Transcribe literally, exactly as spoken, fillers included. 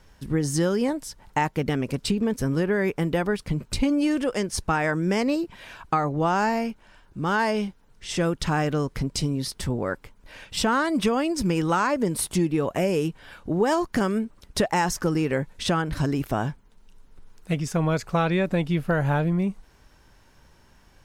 resilience, academic achievements, and literary endeavors continue to inspire many are why my show title continues to work. Sean joins me live in Studio A. Welcome to Ask a Leader, Sean Khalifa. Thank you so much, Claudia. Thank you for having me.